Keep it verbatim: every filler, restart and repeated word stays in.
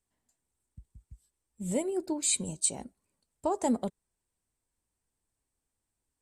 Wymiótł śmiecie, potem